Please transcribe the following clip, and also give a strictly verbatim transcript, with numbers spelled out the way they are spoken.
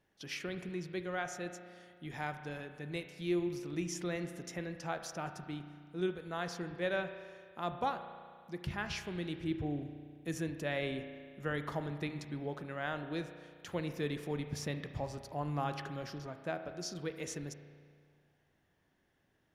So shrinking these bigger assets, you have the, the net yields, the lease lengths, the tenant types start to be a little bit nicer and better. Uh, but the cash for many people isn't a very common thing to be walking around with twenty, thirty, forty percent deposits on large commercials like that. But this is where S M S